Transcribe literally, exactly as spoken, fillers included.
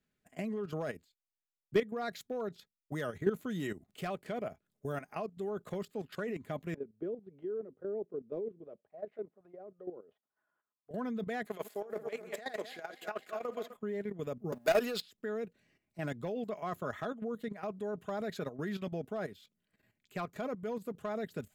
anglers' rights. Big Rock Sports, we are here for you. Calcutta, we're an outdoor coastal trading company that builds gear and apparel for those with a passion for the outdoors. Born in the back of a Florida bait and tackle shop, Calcutta was created with a rebellious spirit and a goal to offer hardworking outdoor products at a reasonable price. Calcutta builds the products that